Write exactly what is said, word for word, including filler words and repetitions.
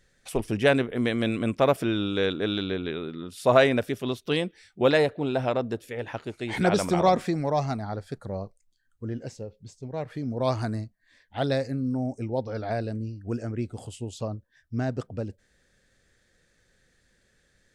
يحصل في الجانب من من طرف الصهاينة في فلسطين، ولا يكون لها ردة فعل حقيقية. احنا باستمرار في مراهنة على فكرة، وللأسف باستمرار في مراهنة على إنه الوضع العالمي والأمريكي خصوصا ما بيقبل